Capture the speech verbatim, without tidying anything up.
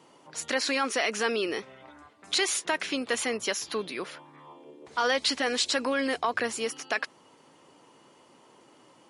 Stresujące egzaminy. Czysta kwintesencja studiów. Ale czy ten szczególny okres jest tak